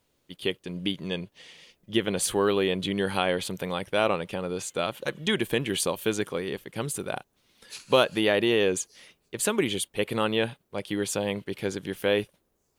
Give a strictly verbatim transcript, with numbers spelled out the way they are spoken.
be kicked and beaten and given a swirly in junior high or something like that on account of this stuff. Do defend yourself physically if it comes to that. But the idea is, if somebody's just picking on you, like you were saying, because of your faith,